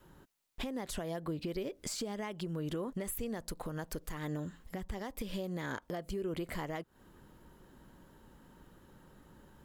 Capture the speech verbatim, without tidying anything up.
Hena triangle igiri cia rangi mũirũ na cina tukona tutano. Gatagati hena gathiũrũrĩ ka rangi